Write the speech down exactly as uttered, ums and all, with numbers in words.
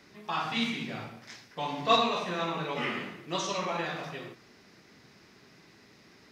pacífica con todos los ciudadanos de Logroño, no solo el barrio de Estación.